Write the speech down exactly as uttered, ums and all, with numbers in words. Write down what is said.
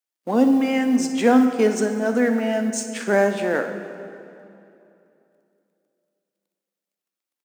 One man's junk is another man's treasure.